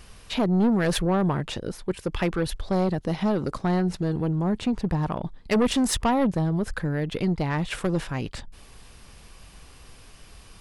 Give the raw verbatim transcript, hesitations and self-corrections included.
had numerous war marches, which the pipers played at the head of the clansmen when marching to battle, and which inspired them with courage and dash for the fight.